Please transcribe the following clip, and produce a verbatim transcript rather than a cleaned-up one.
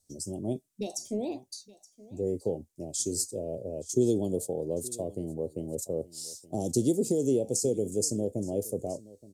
Isn't that right? That's correct. That's correct. Very cool. Yeah, she's uh, uh, truly wonderful. I love talking and working with her. Uh, did you ever hear the episode of This American Life about